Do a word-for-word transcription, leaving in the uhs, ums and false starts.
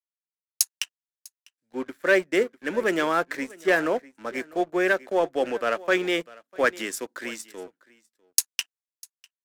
Good Friday nĩ mũthenya wa Kristiano magĩkũngũĩra kwambwo mũtharabai-inĩ kwa Jesu Kristo.